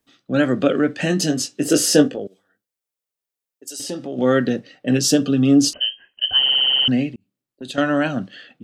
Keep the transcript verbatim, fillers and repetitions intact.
whatever. But repentance, it's a simple word. It's a simple word, and it simply means to turn around.